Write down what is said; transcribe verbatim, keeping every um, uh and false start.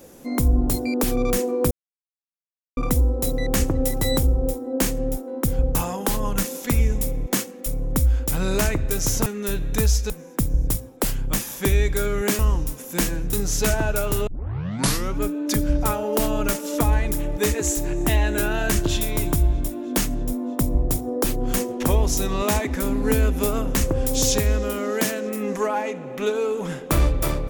I wanna feel like the sun in the distance, a figure in something inside a love up to. I wanna find this energy pulsing like a river, shimmering bright blue.